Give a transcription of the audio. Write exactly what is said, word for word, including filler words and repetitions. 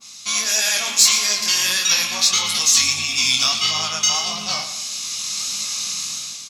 siete leguas los dos y una barba.